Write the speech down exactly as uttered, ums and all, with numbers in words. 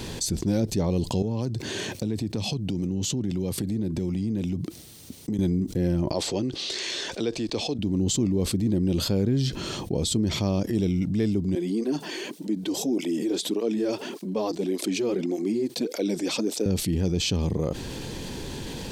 استثناءات على القواعد التي تحد من وصول الوافدين الدوليين اللب من عفوا التي تحد من وصول الوافدين من الخارج، وسمح إلى اللبنانيين بالدخول إلى استراليا بعد الانفجار المميت الذي حدث في هذا الشهر.